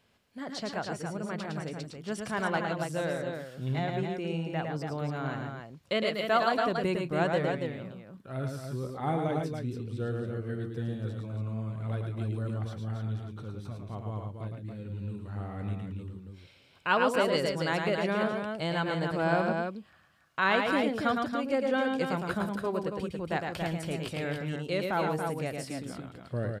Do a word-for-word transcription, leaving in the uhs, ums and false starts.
not check out the scene, what am I trying to say? Just kind of like observe mm-hmm. everything that was going on. And it, it felt like the big brother in you. I, I like to be observant of everything that's going on. I like to be aware of my surroundings because if something pop up, I like to be able to maneuver how I need to maneuver. I will say this, when I get drunk and I'm in the club, I can comfortably get drunk if I'm comfortable with the people that can take care of me if I was to get too drunk. Right.